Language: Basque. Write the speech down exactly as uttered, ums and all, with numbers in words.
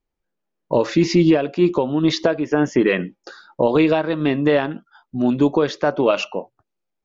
Ofizialki komunistak izan ziren, hogeigarren mendean, munduko estatu asko.